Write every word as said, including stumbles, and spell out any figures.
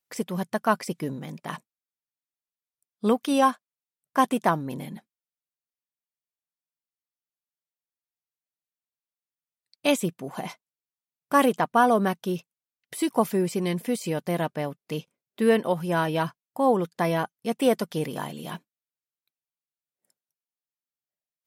kaksituhattakaksikymmentä. Lukija Kati Tamminen. Esipuhe. Karita Palomäki, psykofyysinen fysioterapeutti, työnohjaaja, kouluttaja ja tietokirjailija.